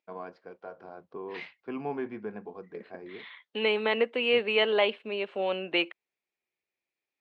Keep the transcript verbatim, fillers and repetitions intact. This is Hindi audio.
आवाज़ करता था, तो फ़िल्मों में भी मैंने बहुत देखा है ये। नहीं, मैंने तो ये रियल लाइफ़ में ये फ़ोन देख